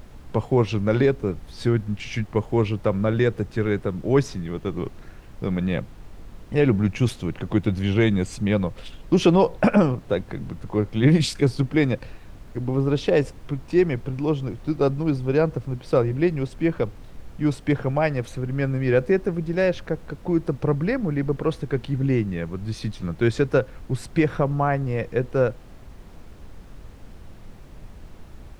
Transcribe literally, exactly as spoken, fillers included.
похоже на лето, сегодня чуть-чуть похоже там на лето-осень, вот это вот мне. Я люблю чувствовать какое-то движение, смену. Слушай, ну, так, как бы, такое клиническое отступление. Как бы, возвращаясь к теме, предложенной, ты одну из вариантов написал: явление успеха и успехомания в современном мире. А ты это выделяешь как какую-то проблему, либо просто как явление, вот действительно. То есть это успехомания, это...